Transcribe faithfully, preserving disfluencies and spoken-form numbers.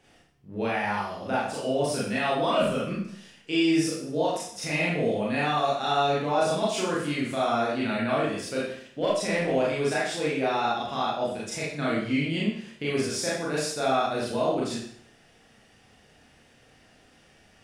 Wow, that's awesome. Now, one of them is Wat Tambor. Now, uh, guys, I'm not sure if you've, uh, you know, know this, but Wat Tambor, he was actually uh, a part of the Techno Union. He was a separatist uh, as well, which is